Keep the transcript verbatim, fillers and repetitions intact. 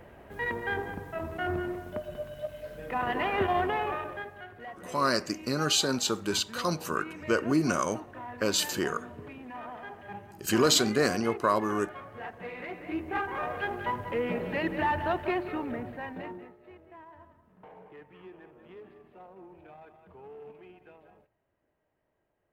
Quiet the inner sense of discomfort that we know as fear. If you listened in, you'll probably re-